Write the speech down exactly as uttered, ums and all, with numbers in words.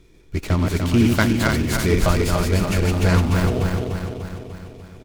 becomes a key factor in the entering down.